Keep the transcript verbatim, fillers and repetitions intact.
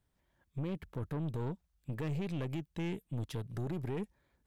mate ᱯᱚᱴᱚᱢ ᱫᱚ ᱜᱟᱹᱦᱤᱨ ᱞᱟᱹᱜᱤᱫ ᱛᱮ ᱢᱩᱪᱟᱹᱫ ᱫᱩᱨᱤᱵᱽ ᱨᱮ